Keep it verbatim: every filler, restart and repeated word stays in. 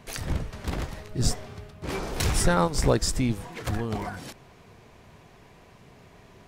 Is sounds like Steve Bloom.